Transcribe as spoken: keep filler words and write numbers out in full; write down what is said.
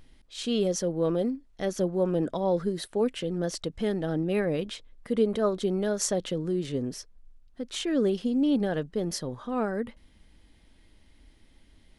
She, as a woman, as a woman all whose fortune must depend on marriage, could indulge in no such illusions. But surely he need not have been so hard.